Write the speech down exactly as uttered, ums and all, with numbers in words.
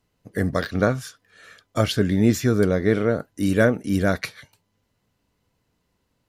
en Bagdad hasta el inicio de la guerra Irán-Irak.